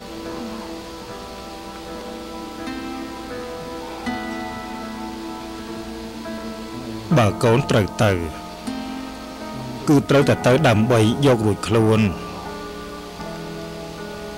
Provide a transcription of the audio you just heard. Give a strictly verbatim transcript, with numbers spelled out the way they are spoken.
bà con trời từ cứ trời từ tới đầm bay vô ruột luôn